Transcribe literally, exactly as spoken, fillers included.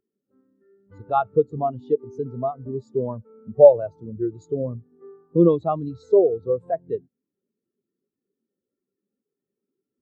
So God puts them on a ship and sends them out into a storm, and Paul has to endure the storm. Who knows how many souls are affected?